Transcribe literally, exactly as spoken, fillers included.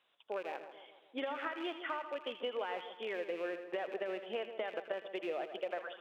for them. You know, how do you top what they did last year? They were that, that was hands down the best video I think I've ever